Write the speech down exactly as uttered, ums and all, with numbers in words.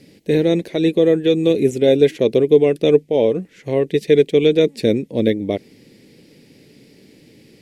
Tehran খালি করার জন্য ইসরায়েলের সতর্কবার্তার পর শহরটি ছেড়ে চলে যাচ্ছেন অনেক বাসিন্দা।